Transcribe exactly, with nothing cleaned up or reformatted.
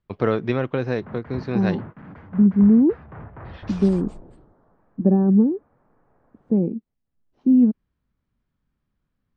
Pero dime cuáles hay, cuáles canciones hay. A. Vishnu. B. Brahma. C. Shiva.